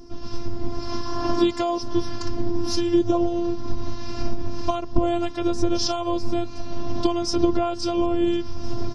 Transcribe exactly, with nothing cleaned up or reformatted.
I kao što si videlo, par poena kada se rešavao set, to nam se događalo i